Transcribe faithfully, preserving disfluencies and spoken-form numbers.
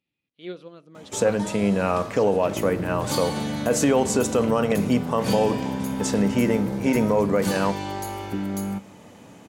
He was one of the most seventeen uh, kilowatts right now. So that's the old system running in heat pump mode. It's in the heating heating mode right now.